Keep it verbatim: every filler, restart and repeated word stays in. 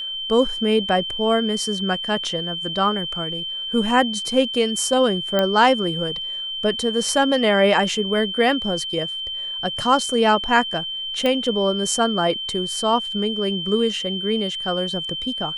both made by poor Missus McCutcheon of the Donner Party, who had to take in sewing for a livelihood, but to the seminary I should wear Grandpa's gift, a costly alpaca, changeable in the sunlight to soft mingling bluish and greenish colors of the peacock.